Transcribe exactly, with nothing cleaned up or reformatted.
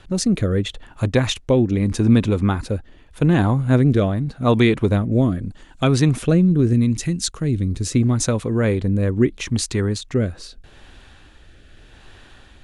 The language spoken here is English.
Thus encouraged, I dashed boldly into the middle of matter, for now, having dined, albeit without wine, I was inflamed with an intense craving to see myself arrayed in their rich, mysterious dress.